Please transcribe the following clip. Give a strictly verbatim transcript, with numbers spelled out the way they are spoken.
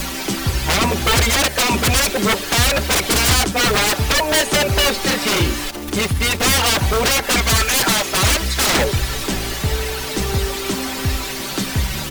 हम कोरियर कंपनीक भुगतान प्रक्रिया सँ वास्तव में संतुष्ट छी। ई सीधा आ पूरा करबा में आसान छै।